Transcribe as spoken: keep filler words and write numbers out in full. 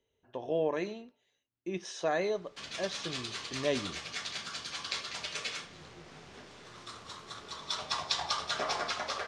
tɣuri i tesɛiḍ ass n letnayen.